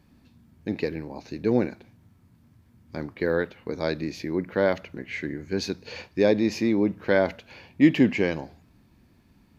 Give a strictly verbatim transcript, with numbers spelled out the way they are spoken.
and getting wealthy doing it. I'm Garrett with I D C Woodcraft. Make sure you visit the I D C Woodcraft YouTube channel.